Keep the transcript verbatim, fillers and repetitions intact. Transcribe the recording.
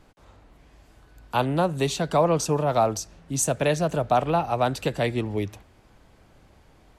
Anna deixa caure els seus regals i s'apressa a atrapar-la abans que caigui al buit.